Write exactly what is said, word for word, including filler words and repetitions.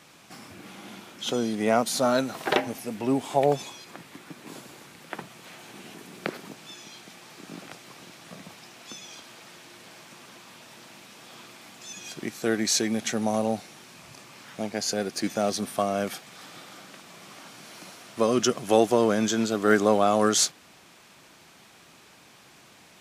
Show you the outside with the blue hull. three thirty signature model. Like I said, a two thousand five. Volvo engines have very low hours.